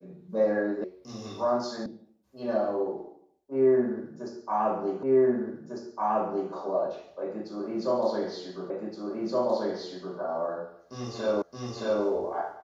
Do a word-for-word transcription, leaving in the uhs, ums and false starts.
there that Mhm. Brunson, you know, is just oddly is just oddly clutch. Like it's he's almost like a super. Like it's he's almost like a superpower. Mhm. So Mhm. so I